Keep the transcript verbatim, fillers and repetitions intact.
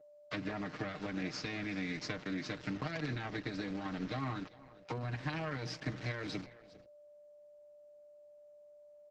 a Democrat when they say anything except for the exception Biden now because they want him gone. But when Harris compares